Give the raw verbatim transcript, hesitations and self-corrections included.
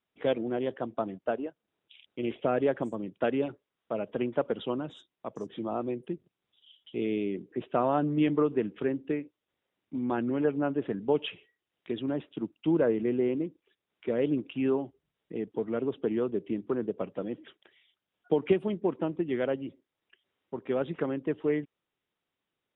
un área campamentaria. En esta área campamentaria, para treinta personas aproximadamente, eh, estaban miembros del Frente Manuel Hernández El Boche, que es una estructura del E L N que ha delinquido eh, por largos periodos de tiempo en el departamento. ¿Por qué fue importante llegar allí? Porque básicamente fue